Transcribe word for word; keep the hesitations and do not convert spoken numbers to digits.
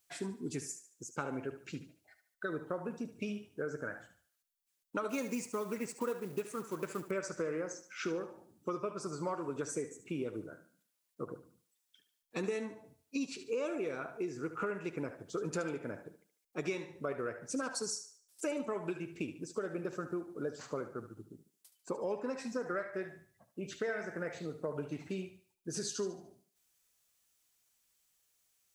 which is this parameter P. Okay, with probability P, there's a connection. Now, again, these probabilities could have been different for different pairs of areas, sure. For the purpose of this model, we'll just say it's P everywhere. Okay. And then each area is recurrently connected, so internally connected. Again, by direct synapses, same probability P. This could have been different too, but let's just call it probability P. So all connections are directed. Each pair has a connection with probability P. This is true